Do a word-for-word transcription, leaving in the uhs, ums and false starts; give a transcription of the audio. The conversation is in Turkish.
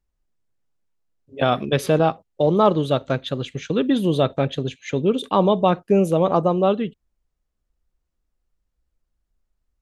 Ya mesela onlar da uzaktan çalışmış oluyor, biz de uzaktan çalışmış oluyoruz ama baktığın zaman adamlar diyor